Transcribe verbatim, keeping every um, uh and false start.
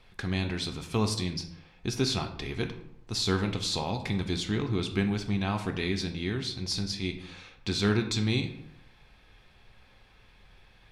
commanders of the Philistines, is this not David, the servant of Saul, king of Israel, who has been with me now for days and years, and since he deserted to me?